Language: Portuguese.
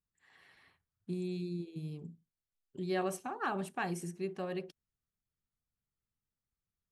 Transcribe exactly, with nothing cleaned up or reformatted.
E, e elas falavam, tipo, ah, esse escritório aqui.